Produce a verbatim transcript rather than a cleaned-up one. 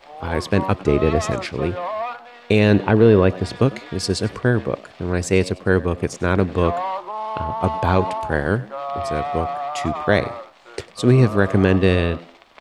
Uh, it's been updated, essentially. And I really like this book. This is a prayer book. And when I say it's a prayer book, it's not a book uh, about prayer. It's a book to pray. So we have recommended